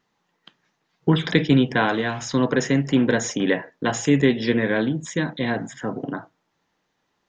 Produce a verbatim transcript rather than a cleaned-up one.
Oltre che in Italia, sono presenti in Brasile, la sede generalizia è a Savona.